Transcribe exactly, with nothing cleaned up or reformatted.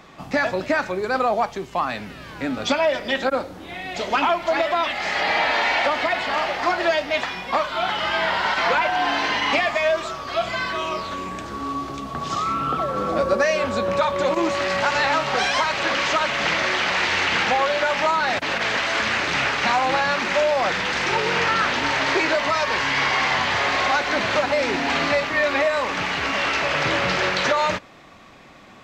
Careful, careful. You never know what you find in the... Shall I open it? No, no. So one, open the box. Don't quite sure. Good to open it. Oh. Right. Here goes. Uh, the names of Doctor Who's and the helpers. Patrick Troughton, Maureen O'Brien, Carol Ann Ford, Peter Purvis, Michael Crane, Adrian Hill, John...